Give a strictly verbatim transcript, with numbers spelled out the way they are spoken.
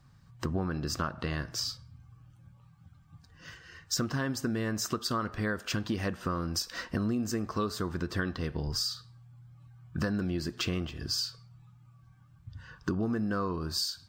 The woman does not dance. Sometimes the man slips on a pair of chunky headphones and leans in close over the turntables. Then the music changes. The woman knows